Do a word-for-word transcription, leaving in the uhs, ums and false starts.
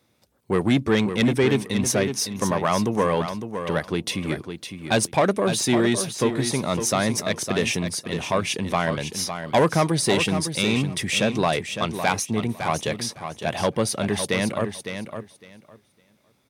where we bring where innovative we bring insights, innovative from around the world, around the world directly, to directly to you. As part of our, series, of our series focusing on science expeditions, expeditions in harsh in environments, harsh environments, our conversations, our conversations aim to shed light to shed on fascinating, light on fascinating projects, projects that help us understand, that help us understand our, our